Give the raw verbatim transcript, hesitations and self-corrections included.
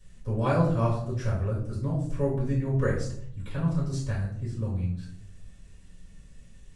The wild heart of the traveller does not throb within your breast, you cannot understand his longings.